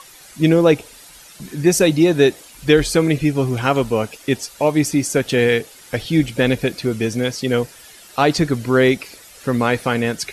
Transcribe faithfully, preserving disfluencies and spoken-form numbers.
You know, like this idea that there's so many people who have a book, it's obviously such a, a huge benefit to a business. You know, I took a break from my finance